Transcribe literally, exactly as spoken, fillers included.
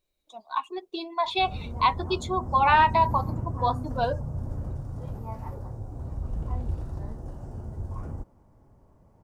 জন্য আসলে তিন মাসে এত কিছু করাটা কতটুকু পসিবল?